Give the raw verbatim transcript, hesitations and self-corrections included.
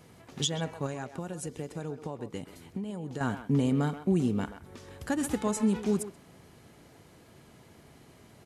Žena koja poraze pretvara u pobede. Ne u da, nema, u ima. Kada ste poslednji put